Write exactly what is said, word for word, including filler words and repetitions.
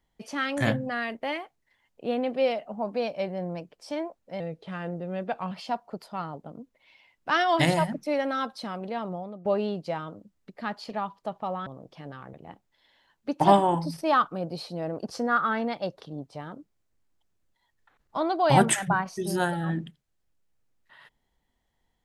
Geçen He. günlerde yeni bir hobi edinmek için e, kendime bir ahşap kutu aldım. Ben o ahşap E, kutuyla ne yapacağım biliyor musun? Onu boyayacağım. Birkaç rafta falan onun kenarıyla. Bir takı aa, kutusu yapmayı düşünüyorum. İçine ayna ekleyeceğim. Onu aa boyamaya çok başlayacağım. güzel.